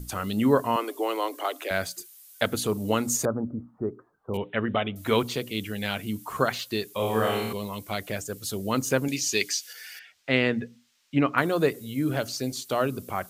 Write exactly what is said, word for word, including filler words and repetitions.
time. And you were on the Going Long podcast, episode one seventy-six. So everybody go check Adrian out. He crushed it over on Going Long podcast, episode one seventy-six. And, you know, I know that you have since started the podcast